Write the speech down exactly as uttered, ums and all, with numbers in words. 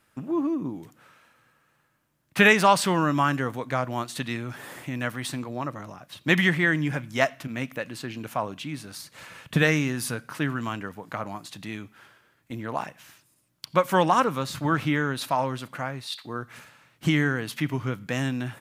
Woohoo! Today's also a reminder of what God wants to do in every single one of our lives. Maybe you're here and you have yet to make that decision to follow Jesus. Today is a clear reminder of what God wants to do in your life. But for a lot of us, we're here as followers of Christ. We're here as people who have been